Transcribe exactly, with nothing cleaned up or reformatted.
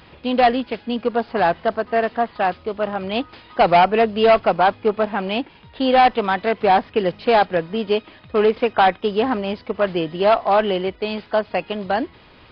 चटनी डाली, चटनी के ऊपर सलाद का पत्ता रखा, सलाद के ऊपर हमने कबाब रख दिया और कबाब के ऊपर हमने खीरा, टमाटर, प्याज के लच्छे आप रख दीजिए, थोड़े से काट के ये हमने इसके ऊपर दे दिया। और ले लेते हैं इसका सेकंड बंद।